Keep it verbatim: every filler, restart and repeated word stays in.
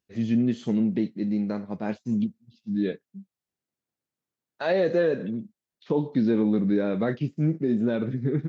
Hüzünlü sonunu beklediğinden habersiz gitmiş diye. Evet, evet. Çok güzel olurdu ya. Ben kesinlikle izlerdim.